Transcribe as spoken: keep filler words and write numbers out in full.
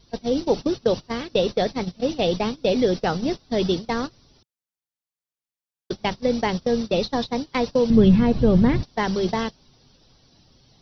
cho thấy một bước đột phá để trở thành thế hệ đáng để lựa chọn nhất thời điểm đó. Được đặt lên bàn cân để so sánh iPhone mười hai Pro Max và mười ba